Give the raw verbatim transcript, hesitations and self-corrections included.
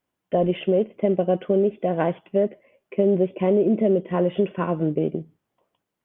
Da die Schmelztemperatur nicht erreicht wird, können sich keine intermetallischen Phasen bilden.